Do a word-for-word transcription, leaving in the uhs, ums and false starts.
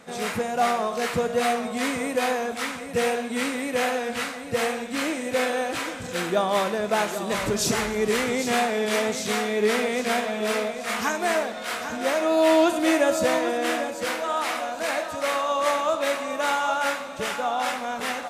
فراق تو دلگیره دلگیره دلگیره خیال وصل تو شیرینه شیرینه همه یه روز میرسه که دامنت رو بگیرم که دامنت